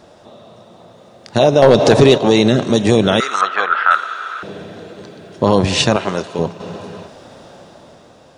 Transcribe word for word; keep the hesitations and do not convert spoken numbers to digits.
هذا هو التفريق بين مجهول العين ومجهول الحال، وهو في الشرح مذكور.